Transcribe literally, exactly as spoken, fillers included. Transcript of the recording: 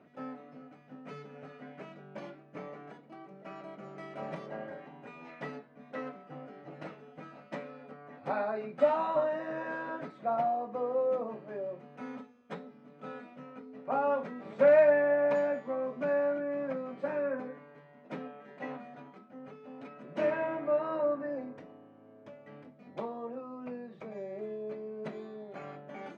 How you going, Scarboroughville? Folks said from Marion Town. Remember me, one who lives there.